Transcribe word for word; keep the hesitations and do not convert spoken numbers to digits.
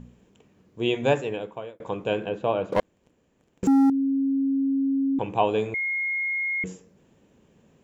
We invest in acquired content as well as compiling.